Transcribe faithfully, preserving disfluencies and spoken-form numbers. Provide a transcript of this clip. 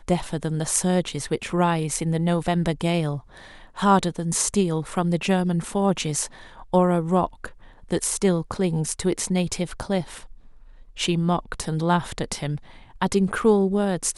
deafer than the surges which rise in the November gale, harder than steel from the German forges, or a rock that still clings to its native cliff. She mocked and laughed at him, adding cruel words